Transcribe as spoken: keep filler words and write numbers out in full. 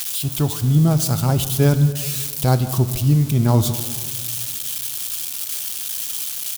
jedoch niemals erreicht werden, da die Kopien genauso